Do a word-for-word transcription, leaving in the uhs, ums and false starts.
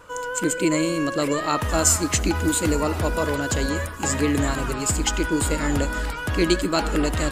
Fifty नहीं, मतलब आपका सिक्सटी टू से लेवल अपर होना चाहिए इस गिल्ड में आने के लिए, सिक्सटी टू से। एंड केडी की बात कर लेते हैं